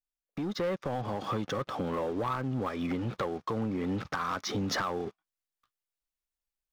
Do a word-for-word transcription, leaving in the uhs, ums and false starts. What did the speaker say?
表姐放學去咗銅鑼灣維園道公園打韆鞦。